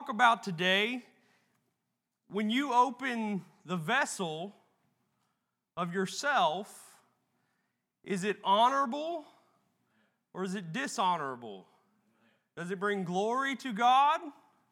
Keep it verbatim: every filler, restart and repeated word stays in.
about today, when you open the vessel of yourself, is it honorable or is it dishonorable? Does it bring glory to God